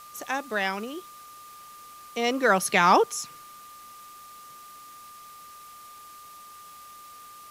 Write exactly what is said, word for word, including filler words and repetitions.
a brownie in Girl Scouts.